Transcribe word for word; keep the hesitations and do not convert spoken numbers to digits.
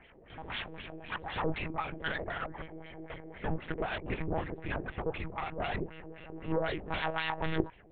Right now,